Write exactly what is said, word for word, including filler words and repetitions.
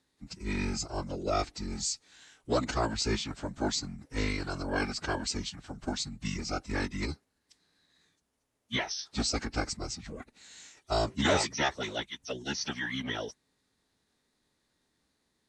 is on the left is one conversation from person A, and on the right is conversation from person B. Is that the idea? Yes. Just like a text message would. Um, you yeah, know, exactly. Like it's a list of your emails.